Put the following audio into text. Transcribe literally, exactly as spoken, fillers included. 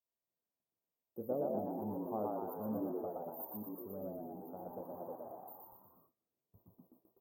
Development in the park is limited by steep terrain and fragile habitats.